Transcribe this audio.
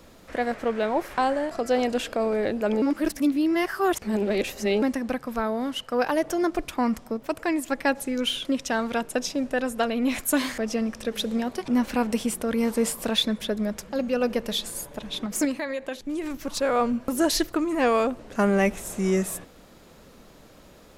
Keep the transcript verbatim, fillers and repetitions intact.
Sprawia problemów, ale chodzenie do szkoły dla mnie... Mówimy chodźmy już w niej. Tak brakowało szkoły, ale to na początku. Pod koniec wakacji już nie chciałam wracać i teraz dalej nie chcę. Chodzi o niektóre przedmioty. I naprawdę historia to jest straszny przedmiot, ale biologia też jest straszna. W sumie chemię też nie wypoczęłam. Za szybko minęło. Plan lekcji jest